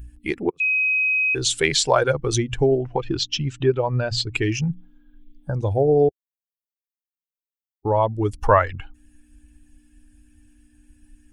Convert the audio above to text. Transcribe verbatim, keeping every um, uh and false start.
It was. His face light up as he told what his chief did on this occasion, and the whole throbbed with pride.